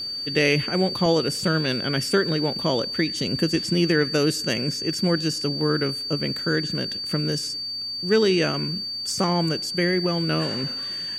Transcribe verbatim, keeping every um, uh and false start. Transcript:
today. I won't call it a sermon, and I certainly won't call it preaching, because it's neither of those things. It's more just a word of, of encouragement from this really um, psalm that's very well known.